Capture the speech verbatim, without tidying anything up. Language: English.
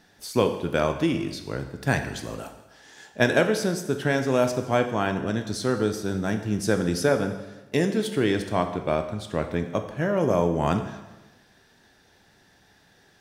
slope to Valdez, where the tankers load up. And ever since the Trans-Alaska Pipeline went into service in nineteen seventy-seven, industry has talked about constructing a parallel one